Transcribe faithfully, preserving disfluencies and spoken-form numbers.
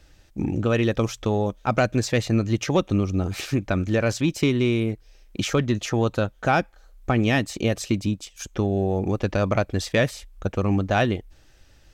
говорили о том, что обратная связь, она для чего-то нужна, там, для развития или еще для чего-то. Как понять и отследить, что вот эта обратная связь, которую мы дали,